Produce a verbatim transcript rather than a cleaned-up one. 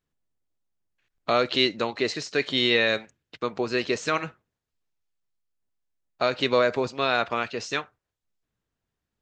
Ah, ok, donc est-ce que c'est toi qui, euh, qui peux me poser des questions, là? Ah, ok, bon, ben, pose-moi la première question.